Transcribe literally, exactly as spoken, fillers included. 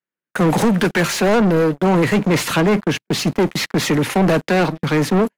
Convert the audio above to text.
qu'un groupe de personnes, dont Éric Mestralet, que je peux citer puisque c'est le fondateur du réseau,